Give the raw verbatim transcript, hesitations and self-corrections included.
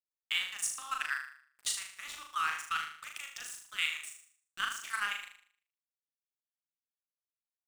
and his father, which they visualize on wicked displays, thus trying